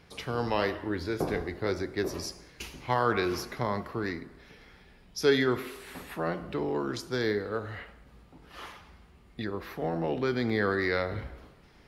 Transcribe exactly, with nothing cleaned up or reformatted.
termite resistant because it gets as hard as concrete. So your front door's there, your formal living area